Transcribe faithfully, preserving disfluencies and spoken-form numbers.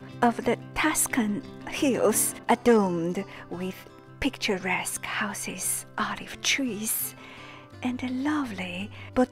of the Tuscan hills, adorned with picturesque houses, olive trees, and a lovely